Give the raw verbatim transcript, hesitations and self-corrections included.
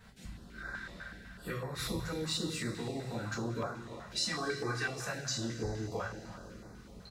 由苏州戏曲博物馆主管，现为国家三级博物馆。